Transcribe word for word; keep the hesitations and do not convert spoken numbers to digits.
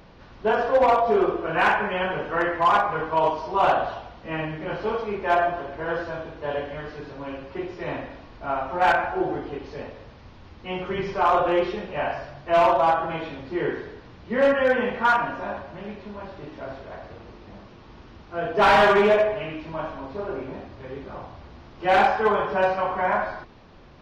Let's go up to an acronym that's very popular called SLUDGE. And you can associate that with the parasympathetic nervous system when it kicks in. Uh, perhaps over kicks in. Increased salivation, yes. L, lacrimation, tears. Urinary incontinence, huh? Maybe too much discharge activity. Uh, diarrhea, maybe too much motility. Huh? There you go. Gastrointestinal cramps.